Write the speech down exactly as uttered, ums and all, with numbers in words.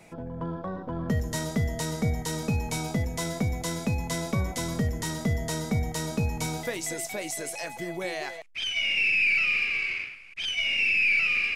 Faces, faces everywhere.